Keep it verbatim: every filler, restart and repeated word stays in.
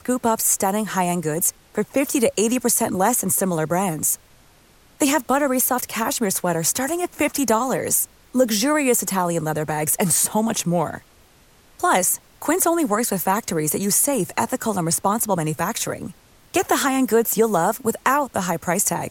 Scoop up stunning high-end goods for fifty to eighty percent less than similar brands. They have buttery soft cashmere sweaters starting at fifty dollars, luxurious Italian leather bags, and so much more. Plus, Quince only works with factories that use safe, ethical, and responsible manufacturing. Get the high-end goods you'll love without the high price tag